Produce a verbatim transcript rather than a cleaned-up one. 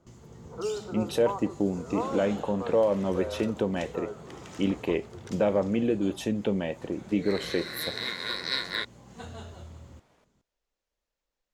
In certi punti la incontrò a novecento metri, il che dava milleduecento metri di grossezza.